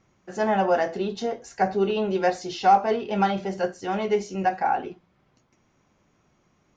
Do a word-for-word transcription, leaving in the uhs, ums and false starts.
L'azione lavoratrice scaturì in diversi scioperi e manifestazioni dei sindacali.